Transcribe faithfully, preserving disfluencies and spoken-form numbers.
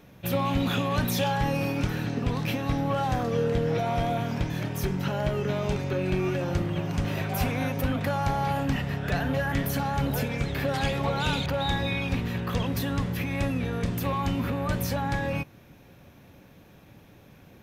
ตรงหัวใจรู้แค่ว่าเวลาจะพาเราไปยังที่ต้องการการเดินทางที่เคยว่าไกลคงจะเพียงอยู่ตรงหัวใจ